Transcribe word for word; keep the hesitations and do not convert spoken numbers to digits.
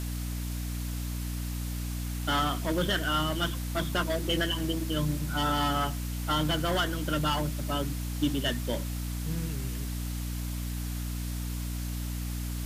Ah, opo sir, ah, mas mas kakonti na lang din yung ah, ah, gagawa ng trabaho sa pagbibilad po.